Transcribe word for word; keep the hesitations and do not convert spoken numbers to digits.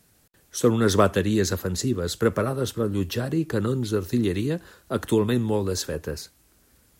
Són unes bateries defensives preparades per allotjar-hi canons d'artilleria actualment molt desfetes.